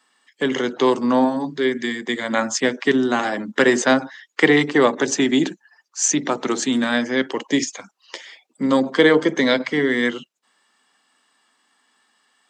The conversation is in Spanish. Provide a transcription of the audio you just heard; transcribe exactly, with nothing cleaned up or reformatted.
el retorno de, de, de ganancia que la empresa cree que va a percibir si patrocina a ese deportista. No creo que tenga que ver